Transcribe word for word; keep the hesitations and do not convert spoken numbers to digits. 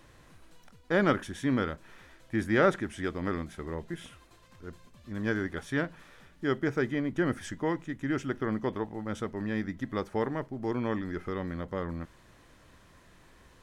έναρξη σήμερα της διάσκεψης για το μέλλον της Ευρώπης. Είναι μια διαδικασία η οποία θα γίνει και με φυσικό και κυρίως ηλεκτρονικό τρόπο μέσα από μια ειδική πλατφόρμα που μπορούν όλοι οι ενδιαφερόμενοι να πάρουν